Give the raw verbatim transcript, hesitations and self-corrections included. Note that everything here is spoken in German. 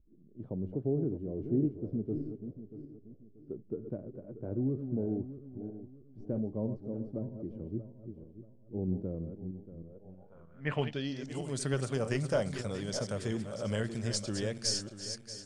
ich kann mir schon vorstellen, das ist ja schwierig, dass man das, der, der, der Ruf mal, dass der mal ganz, ganz weg ist, oder? Und, ähm, mir kommt, ich muss sogar ein bisschen an Ding denken, ich weiß nicht, der Film American History X,